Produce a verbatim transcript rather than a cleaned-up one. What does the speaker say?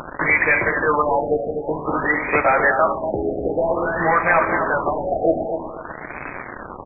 कहते हुए बता देता हूँ। मोड़ में आपको कहता हूँ